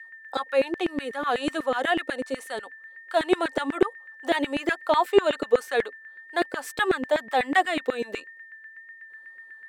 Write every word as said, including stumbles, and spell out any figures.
ఆ పెయింటింగ్ మీద ఐదు వారాలు పనిచేశాను, కానీ మా తమ్ముడు దాని మీద కాఫీ ఒలకబోసాడు. నా కష్టమంతా దండగ అయిపోయింది.